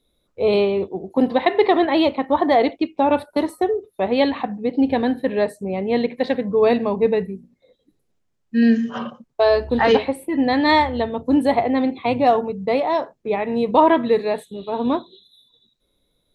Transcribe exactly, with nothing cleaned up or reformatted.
إيه، وكنت بحب كمان، اي كانت واحده قريبتي بتعرف ترسم، فهي اللي حببتني كمان في الرسم، يعني هي اللي اكتشفت جوايا الموهبه دي. امم. فكنت ايوه. بحس ان انا لما اكون زهقانه من حاجه او متضايقه يعني بهرب للرسم، فاهمه؟